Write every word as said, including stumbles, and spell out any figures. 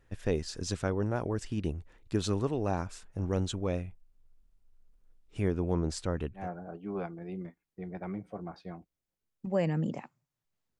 My face, as if I were not worth heeding, gives a little laugh and runs away. Here the woman started. Nada, ayúdame, dime, dime, dame información. Bueno, mira,